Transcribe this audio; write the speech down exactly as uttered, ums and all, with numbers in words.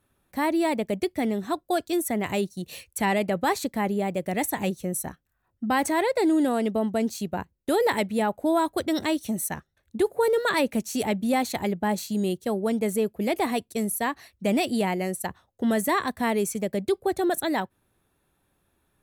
kariya daga dukkanin haƙƙoƙinsa na aiki tare da ba shi kariya daga rasa aikinsa. Ba tare da nuna wani bambanci ba, dole a biya kowa kuɗin aikinsa. Duk wani ma'aikaci a biya shi albashi mai kyau wanda zai kula da haƙƙinsa da na iyalansa, kuma za a kare su daga duk wata matsala.